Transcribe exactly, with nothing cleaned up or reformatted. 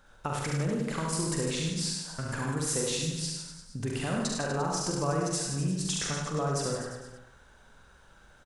After many consultations and conversations, the Count at last devised means to tranquilize her.